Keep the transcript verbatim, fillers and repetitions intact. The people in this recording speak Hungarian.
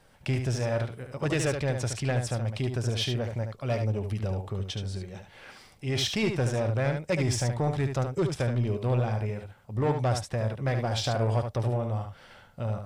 kétezer, vagy ezerkilencszázkilencven meg kétezres éveknek a legnagyobb videókölcsönzője. És kétezerben egészen konkrétan ötven millió dollárért a Blockbuster megvásárolhatta volna